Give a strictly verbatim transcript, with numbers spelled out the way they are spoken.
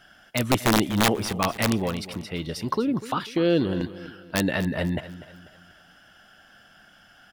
everything that you notice about anyone is contagious, including fashion and and and, and